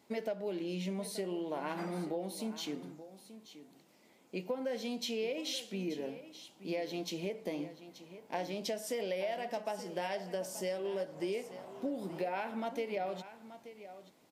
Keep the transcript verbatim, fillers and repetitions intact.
metabolismo celular num bom sentido. E quando a gente expira e a gente retém, a gente acelera a capacidade da célula de purgar material de